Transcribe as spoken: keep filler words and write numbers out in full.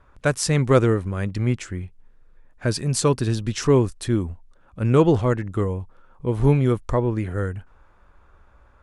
That same brother of mine, Dmitri, has insulted his betrothed too, a noble-hearted girl of whom you have probably heard.